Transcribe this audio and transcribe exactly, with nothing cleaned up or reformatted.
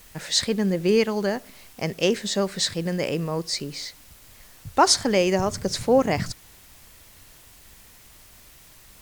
naar verschillende werelden en evenzo verschillende emoties. Pas geleden had ik het voorrecht